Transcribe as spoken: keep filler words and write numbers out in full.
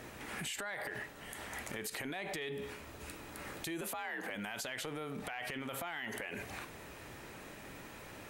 striker. It's connected to the firing pin. That's actually the back end of the firing pin.